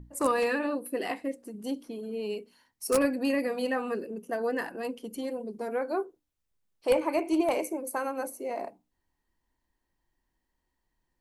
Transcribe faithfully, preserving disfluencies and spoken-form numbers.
صغيرة وفي الآخر تديكي صورة كبيرة جميلة م- متلونة ألوان كتير ومتدرجة. هي الحاجات دي ليها اسم بس أنا ناسية.